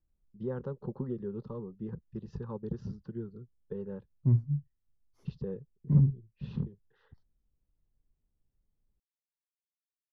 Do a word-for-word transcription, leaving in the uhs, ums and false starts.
Bir yerden koku geliyordu, tamam mı? Bir, birisi haberi sızdırıyordu. Beyler Hı hı. işte Hı hı.